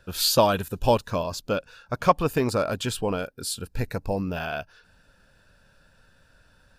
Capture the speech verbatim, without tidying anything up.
side of the podcast, but a couple of things I, I just want to sort of pick up on there.